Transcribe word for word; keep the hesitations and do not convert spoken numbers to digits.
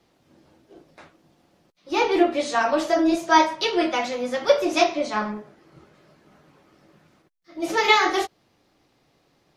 Я беру пижаму, чтобы не спать, и вы также не забудьте взять пижаму. Несмотря на то, что